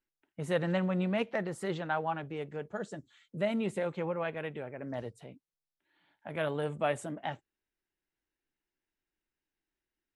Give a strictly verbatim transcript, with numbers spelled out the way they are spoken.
He said, and then when you make that decision, I want to be a good person, then you say, okay, what do I got to do? I got to meditate. I got to live by some ethics.